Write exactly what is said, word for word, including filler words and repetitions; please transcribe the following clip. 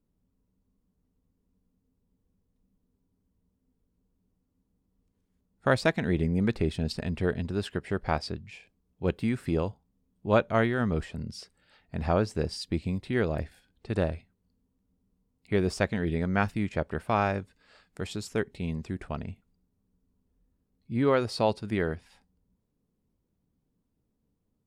For our second reading, the invitation is to enter into the scripture passage. What do you feel? What are your emotions? And how is this speaking to your life today? Hear the second reading of Matthew chapter five, verses thirteen through twenty. You are the salt of the earth.